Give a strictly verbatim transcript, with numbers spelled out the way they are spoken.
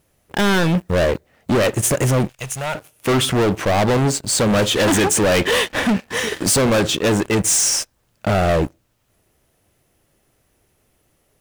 Um, right. Yeah, it's it's like it's not first world problems so much as it's like so much as it's uh,